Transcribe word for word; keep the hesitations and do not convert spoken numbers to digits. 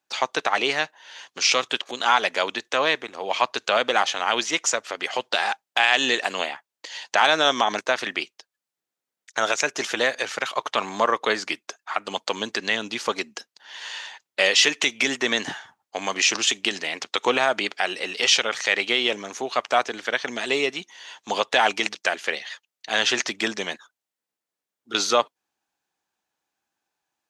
اتحطت عليها مش شرط تكون اعلى جودة توابل. هو حط التوابل عشان عاوز يكسب فبيحط اقل الانواع. تعال انا لما عملتها في البيت انا غسلت الفراخ اكتر من مره كويس جدا لحد ما اطمنت ان هي نظيفه جدا. آه شلت الجلد منها، هم ما بيشيلوش الجلد، يعني انت بتاكلها بيبقى القشره الخارجيه المنفوخه بتاعه الفراخ المقليه دي مغطيه على الجلد بتاع الفراخ، انا شلت الجلد منها. بالظبط